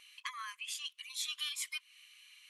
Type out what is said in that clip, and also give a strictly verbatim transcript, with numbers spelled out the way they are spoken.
ऋषि ऋषिकेश में